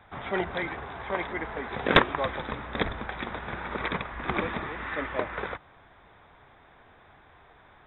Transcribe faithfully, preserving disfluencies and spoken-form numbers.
twenty p, twenty quid a piece. ten pounds.